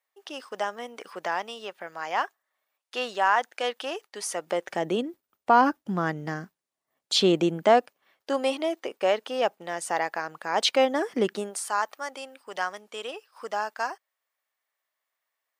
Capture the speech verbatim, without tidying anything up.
کہ خداوند خدا نے یہ فرمایا کہ یاد کر کے تو سبت کا دن پاک ماننا، چھ دن تک تو محنت کر کے اپنا سارا کام کاج کرنا، لیکن ساتواں دن خداوند تیرے خدا کا